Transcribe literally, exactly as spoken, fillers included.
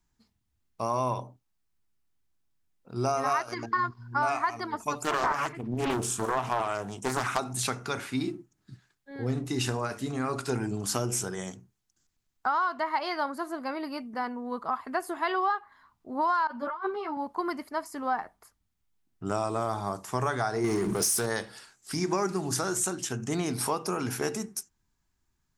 اه. لا لا لحد بقى، اه لا، لحد انا ما بفكر الصفارة اروح قامت. اكمله الصراحه، يعني كذا حد شكر فيه، مم. وانتي شوقتيني اكتر للمسلسل يعني. اه ده حقيقي، ده مسلسل جميل جدا واحداثه حلوة، وهو درامي وكوميدي في نفس الوقت. لا لا، هتفرج عليه. بس في برضه مسلسل شدني الفتره اللي فاتت،